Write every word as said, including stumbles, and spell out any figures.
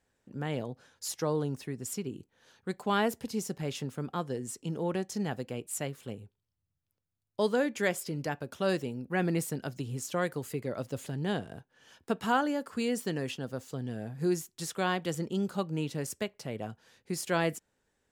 male strolling through the city, requires participation from others in order to navigate safely. Although dressed in dapper clothing reminiscent of the historical figure of the flaneur, Papalia queers the notion of a flaneur who is described as an incognito spectator who strides